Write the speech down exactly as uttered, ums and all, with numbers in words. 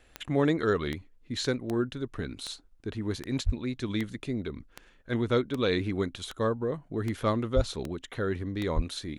Next morning early he sent word to the prince that he was instantly to leave the kingdom, and without delay he went to Scarborough, where he found a vessel which carried him beyond sea.